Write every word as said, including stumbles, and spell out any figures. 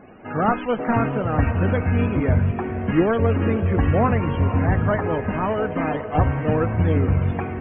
Across Wisconsin on Civic Media, you're listening to Mornings with Matt Kreitlow, powered by Up North News.